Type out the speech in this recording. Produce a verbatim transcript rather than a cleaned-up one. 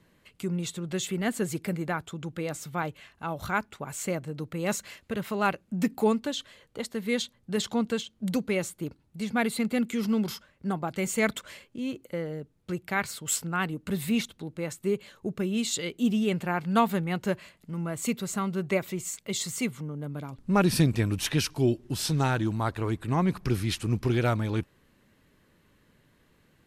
que o Ministro das Finanças e candidato do P S vai ao Rato, à sede do P S, para falar de contas, desta vez das contas do P S D. Diz Mário Centeno que os números não batem certo e, uh, aplicar-se o cenário previsto pelo P S D, o país uh, iria entrar novamente numa situação de déficit excessivo no Amaral. Mário Centeno descascou o cenário macroeconómico previsto no programa eleitoral